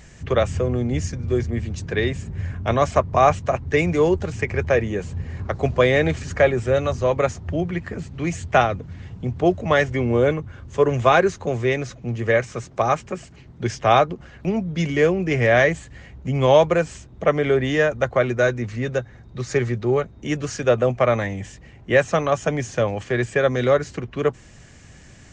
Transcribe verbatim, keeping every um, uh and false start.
no início de dois mil e vinte e três, a nossa pasta atende outras secretarias, acompanhando e fiscalizando as obras públicas do Estado. Em pouco mais de um ano, foram vários convênios com diversas pastas do Estado, um bilhão de reais em obras para melhoria da qualidade de vida do servidor e do cidadão paranaense. E essa é a nossa missão, oferecer a melhor estrutura